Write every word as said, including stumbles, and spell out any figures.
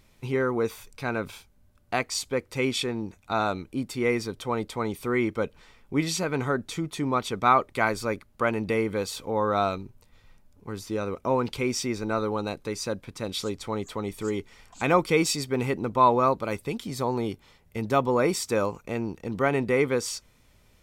here with kind of expectation um, E T As of twenty twenty-three, but we just haven't heard too, too much about guys like Brennan Davis or um, where's the other one? Owen Casey is another one that they said potentially twenty twenty-three. I know Casey's been hitting the ball well, but I think he's only in double A still. And, and Brennan Davis,